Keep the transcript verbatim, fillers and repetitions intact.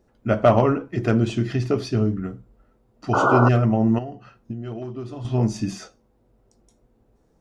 La parole est à Monsieur Christophe Sirugue, pour soutenir l'amendement numéro deux cent soixante-six.